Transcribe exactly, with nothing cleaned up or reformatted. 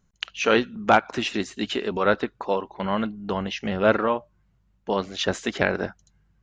شاید وقتش رسیده که عبارت کارکنان دانش‌محور را بازنشسته کرده.